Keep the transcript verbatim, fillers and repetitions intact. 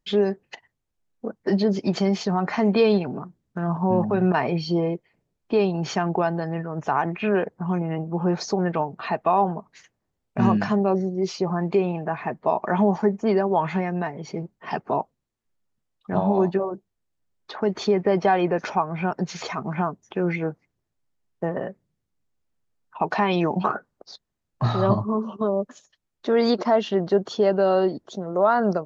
是我就是以前喜欢看电影嘛，然后会嗯买一些电影相关的那种杂志，然后里面不会送那种海报嘛，然后嗯，看到自己喜欢电影的海报，然后我会自己在网上也买一些海报，然后我哦，就会贴在家里的床上、呃墙上，就是呃好看用。然后就是一开始就贴的挺乱的